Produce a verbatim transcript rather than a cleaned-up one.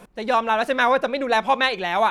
จะยอมรับแล้วใช่ไหมว่าจะไม่ดูแลพ่อแม่อีกแล้วอ่ะ